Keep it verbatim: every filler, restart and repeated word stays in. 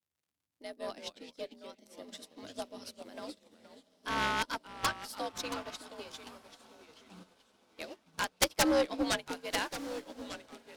nebo, nebo ještě jedno, a teď si nemůžu vzpomenout, za boha vzpomenout. A, a pak z toho přímo do študií. Jo? A teďka mluvím o humanitních vědách.